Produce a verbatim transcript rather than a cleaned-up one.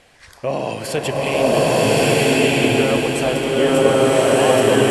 Oh, such a pain.